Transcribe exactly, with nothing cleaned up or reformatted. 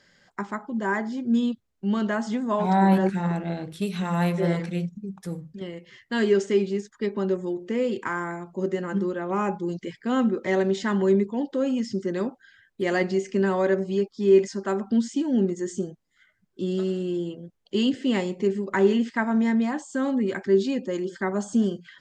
a faculdade me mandasse de volta pro Ai, Brasil. cara, que raiva, não É, acredito. é. Não, e eu sei disso porque quando eu voltei, a coordenadora lá do intercâmbio, ela me chamou e me contou isso, entendeu? E ela disse que na hora via que ele só tava com ciúmes, assim. E, e, enfim, aí teve, aí ele ficava me ameaçando, e acredita? Ele ficava assim,